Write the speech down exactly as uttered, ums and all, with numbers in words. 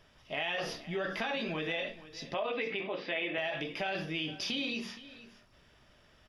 As you're cutting with it, supposedly people say that because the teeth